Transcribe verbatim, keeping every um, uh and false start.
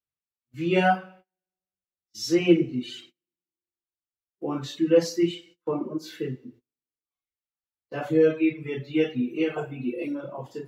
Wir sehen dich und du lässt dich von uns finden. Dafür geben wir dir die Ehre wie die Engel auf den